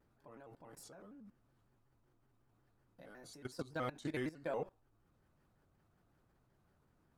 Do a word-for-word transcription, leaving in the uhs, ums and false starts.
point oh point seven. And I see this was done two days ago.